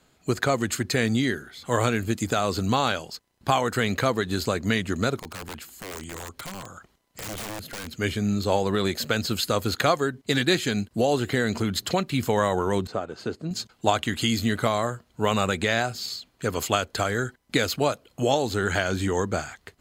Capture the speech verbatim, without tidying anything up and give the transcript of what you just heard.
with coverage for ten years or one hundred fifty thousand miles. Powertrain coverage is like major medical coverage for your car. Engines, transmissions, all the really expensive stuff is covered. In addition, Walser Care includes twenty-four hour roadside assistance. Lock your keys in your car, run out of gas, you have a flat tire. Guess what? Walser has your back.